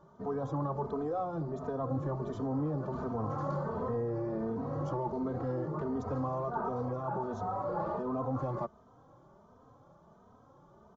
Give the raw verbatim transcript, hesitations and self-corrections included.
Podía ser una oportunidad, el míster ha confiado muchísimo en mí, entonces bueno, eh, solo con ver que, que el míster me ha dado la titularidad, pues eh, una confianza.